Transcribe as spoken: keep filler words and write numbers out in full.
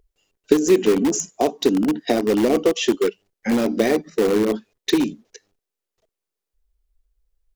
Fizzy drinks often have a lot of sugar and are bad for your teeth.